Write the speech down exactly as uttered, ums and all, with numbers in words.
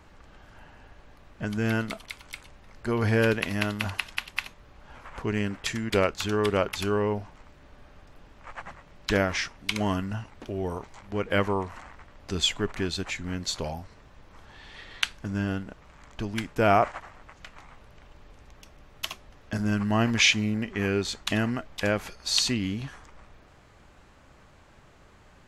And then go ahead and put in two dot zero dot zero dash one or whatever the script is that you install. And then delete that. And then my machine is M F C